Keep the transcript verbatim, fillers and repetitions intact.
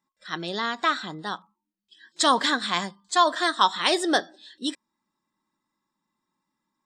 卡梅拉大喊道：“照看孩，照看好孩子们！一